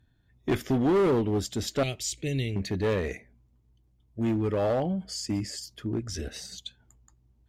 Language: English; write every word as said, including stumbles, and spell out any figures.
If the world was to stop spinning today, we would all cease to exist.